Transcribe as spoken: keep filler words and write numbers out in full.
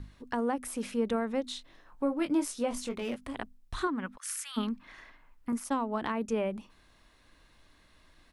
Alexei Fyodorovich were witness yesterday of that abominable scene, and saw what I did.